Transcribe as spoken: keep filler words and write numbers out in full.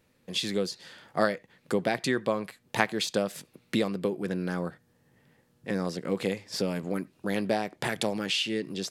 And she goes, all right, go back to your bunk, pack your stuff, be on the boat within an hour. And I was like, okay. So I went, ran back, packed all my shit, and just